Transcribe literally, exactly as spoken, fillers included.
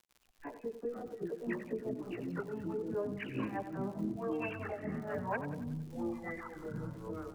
Aquí estoy contento con ustedes porque estoy muy, muy, muy, muy, muy, muy, muy, muy, muy, muy, muy, muy,